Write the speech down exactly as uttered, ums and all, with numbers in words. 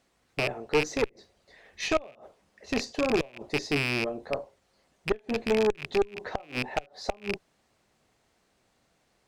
My uncle said, "Sure, it is too long to see you, uncle. Definitely do come have some